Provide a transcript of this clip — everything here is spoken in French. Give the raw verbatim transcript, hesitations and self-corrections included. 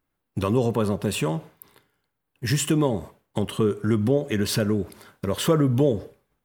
dans nos représentations, justement, entre le bon et le salaud. Alors, soit le bon